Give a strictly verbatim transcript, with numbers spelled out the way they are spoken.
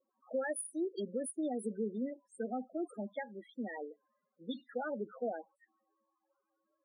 Croatie et Bosnie-Herzégovine se rencontrent en quart de finale. Victoire des Croates.